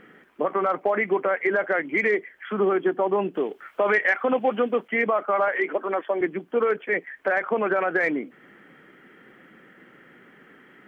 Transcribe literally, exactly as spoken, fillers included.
ঘটনার পরই গোটা এলাকা ঘিরে শুরু হয়েছে তদন্ত। তবে এখনো পর্যন্ত কে বা কারা এই ঘটনার সঙ্গে যুক্ত রয়েছে তা এখনো জানা যায়নি।